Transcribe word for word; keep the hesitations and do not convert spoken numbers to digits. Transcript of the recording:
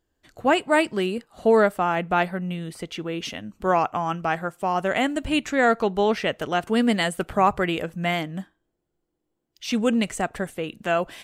Quite rightly horrified by her new situation, brought on by her father and the patriarchal bullshit that left women as the property of men. She wouldn't accept her fate, though,